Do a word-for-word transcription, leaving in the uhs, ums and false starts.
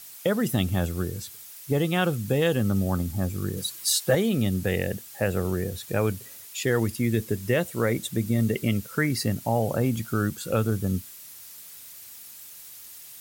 Everything has risk. Getting out of bed in the morning has risk. Staying in bed has a risk. I would share with you that the death rates begin to increase in all age groups other than